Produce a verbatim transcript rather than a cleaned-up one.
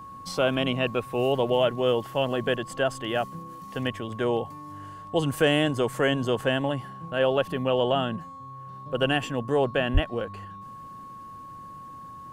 So many had before, the wide world finally bet its dusty up to Mitchell's door. Wasn't fans or friends or family, they all left him well alone. But the national broadband network